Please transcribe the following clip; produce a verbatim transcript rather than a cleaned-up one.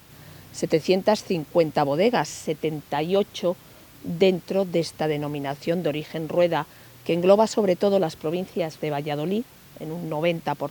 setecientas cincuenta bodegas, setenta y ocho dentro de esta denominación de origen Rueda, que engloba sobre todo las provincias de Valladolid, en un noventa por